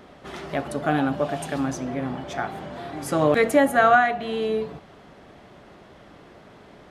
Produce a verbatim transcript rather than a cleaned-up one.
ya kutokana na kuwa katika mazingira machafu. So tuletea zawadi